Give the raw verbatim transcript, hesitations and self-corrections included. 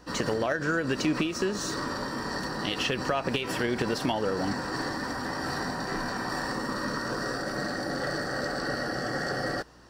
to the larger of the two pieces, it should propagate through to the smaller one.